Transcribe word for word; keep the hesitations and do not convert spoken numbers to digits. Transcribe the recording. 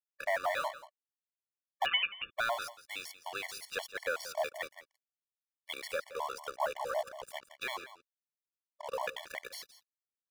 Just because I think being skeptical is the right forever thing to do, although I do think it's